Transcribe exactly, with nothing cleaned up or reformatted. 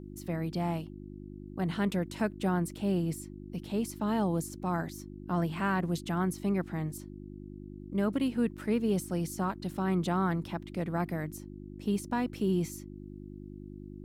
this very day. When Hunter took John's case, the case file was sparse. All he had was John's fingerprints. Nobody who had previously sought to find John kept good records. Piece by piece,